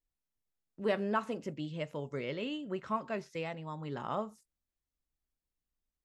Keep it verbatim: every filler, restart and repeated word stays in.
we have nothing to be here for, really. We can't go see anyone we love.